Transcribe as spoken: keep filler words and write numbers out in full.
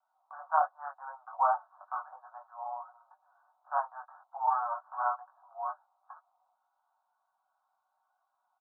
I'm out here doing quests from individuals and trying to explore our surroundings some more.